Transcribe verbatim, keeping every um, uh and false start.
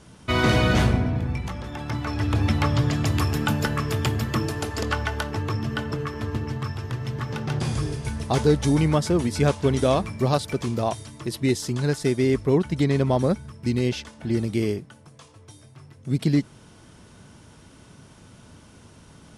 අද ජූනි මාස විසිහත් වනිදා බ්‍රහස්පතින්දා එස් බී එස් සිංහල සේවයේ ප්‍රවෘත්ති ගෙනෙන මම දිනේෂ් ලියනගේ. විකිලීක්ස්